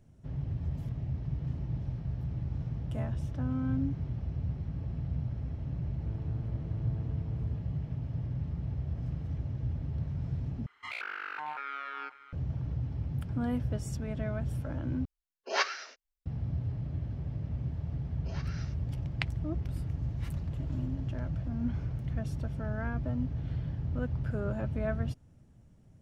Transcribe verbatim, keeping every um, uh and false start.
Gaston. Life is sweeter with friends. Oops. Didn't mean to drop him. Christopher Robin. Look, Pooh, have you ever